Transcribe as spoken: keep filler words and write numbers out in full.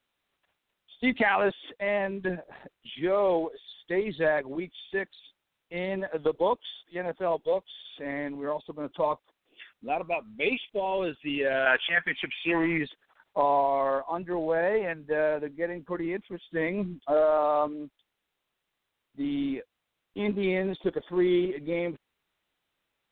Steve Callis and Joe Stazak, week six in the books, the N F L books, and we're also going to talk a lot about baseball as the uh, championship series are underway, and uh, they're getting pretty interesting. Um, the Indians took a three-game